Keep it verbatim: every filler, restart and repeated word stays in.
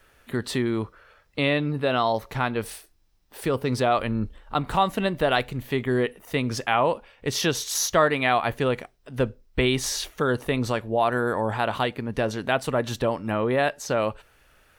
or two in, then I'll kind of feel things out, and I'm confident that I can figure it things out. It's just starting out, I feel like the base for things like water or how to hike in the desert, that's what I just don't know yet. So